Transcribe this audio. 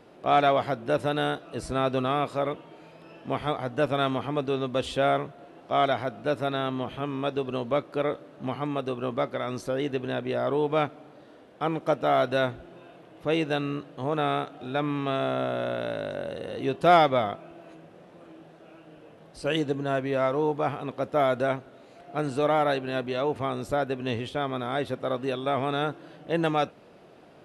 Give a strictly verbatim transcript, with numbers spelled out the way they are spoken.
قال وحدثنا إسناد آخر حدثنا محمد بن بشار قال حدثنا محمد بن بكر محمد بن بكر عن سعيد بن أبي عروبة عن قتادة. فإذا هنا لم يتابع سعيد بن أبي عروبة عن قتادة عن زرارة بن أبي أوفى عن سعد بن هشام عن عائشة رضي الله عنها، إنما